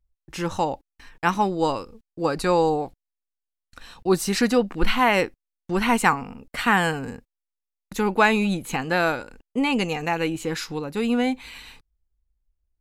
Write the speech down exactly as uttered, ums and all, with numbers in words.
之后，然后我我就我其实就不太不太想看就是关于以前的那个年代的一些书了，就因为